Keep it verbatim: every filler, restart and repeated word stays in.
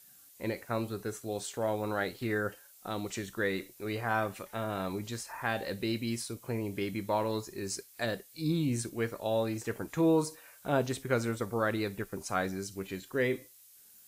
and it comes with this little straw one right here, um, which is great. We have, um, we just had a baby, so cleaning baby bottles is at ease with all these different tools, uh, just because there's a variety of different sizes, which is great.